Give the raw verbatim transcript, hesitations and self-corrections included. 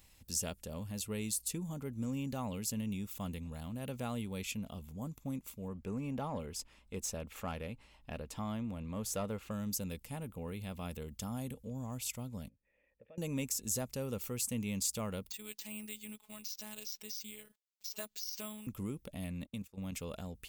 Zepto has raised two hundred million dollars in a new funding round at a valuation of one point four billion dollars, it said Friday, at a time when most other firms in the category have either died or are struggling. The funding makes Zepto the first Indian startup to attain the unicorn status this year. StepStone Group, an influential L P